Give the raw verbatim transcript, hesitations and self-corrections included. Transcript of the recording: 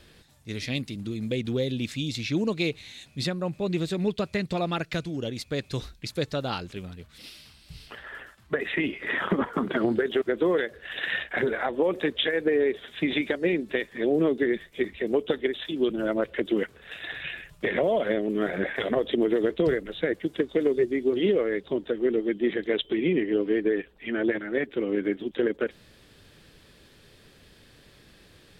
di recente in, du- in bei duelli fisici, uno che mi sembra un po' un difensore molto attento alla marcatura rispetto, rispetto ad altri, Mario. Beh sì, è un bel giocatore, a volte cede fisicamente, è uno che, che, che è molto aggressivo nella marcatura, però è un, è un ottimo giocatore, ma sai, tutto quello che dico io è contro quello che dice Gasperini, che lo vede in allenamento, lo vede tutte le partite.